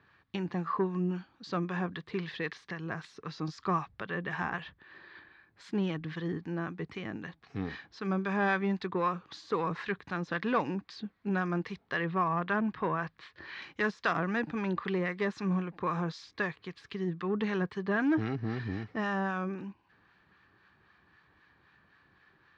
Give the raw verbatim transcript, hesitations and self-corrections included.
intention som behövde tillfredsställas och som skapade det här snedvridna beteendet. Mm. Så man behöver ju inte gå så fruktansvärt långt när man tittar i vardagen på att jag stör mig på min kollega som håller på att ha stökigt skrivbord hela tiden. Mm, mm, mm. Um,